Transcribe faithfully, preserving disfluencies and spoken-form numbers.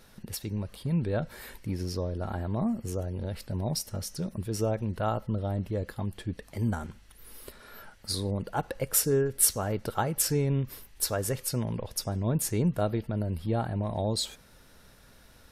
Deswegen markieren wir diese Säule einmal, sagen rechte Maustaste und wir sagen Datenreihen Diagrammtyp ändern. So, und ab Excel zwei dreizehn, zwei sechzehn und auch zwei neunzehn, da wählt man dann hier einmal aus